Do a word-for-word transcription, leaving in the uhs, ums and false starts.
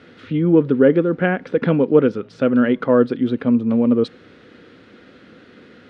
few of the regular packs that come with, what is it, seven or eight cards that usually comes in the one of those